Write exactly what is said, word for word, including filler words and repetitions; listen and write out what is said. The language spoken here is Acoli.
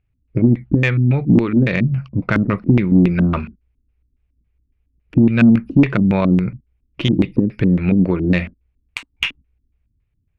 Wi pem mugule okato ki i wi nam. Pii nam tye ka mol ki i te pem mugule.